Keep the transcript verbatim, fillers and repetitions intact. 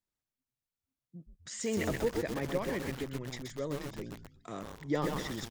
seen a book that my daughter had been given when she was relatively uh, young. She was